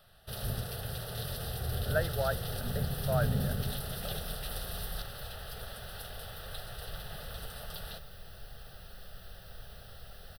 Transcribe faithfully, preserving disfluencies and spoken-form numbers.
Lay white and fifty-five here.